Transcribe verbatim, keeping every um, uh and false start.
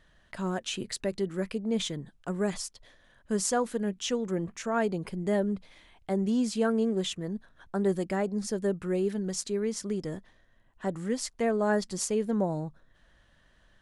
Kahachi expected recognition, arrest, herself and her children tried and condemned, and these young Englishmen, under the guidance of their brave and mysterious leader, had risked their lives to save them all.